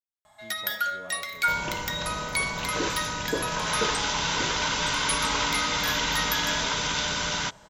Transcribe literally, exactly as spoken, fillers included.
default U I.